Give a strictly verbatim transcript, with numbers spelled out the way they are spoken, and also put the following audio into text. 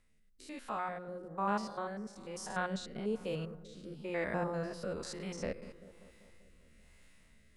Too far was on this sounds anything to hear of the folks in it.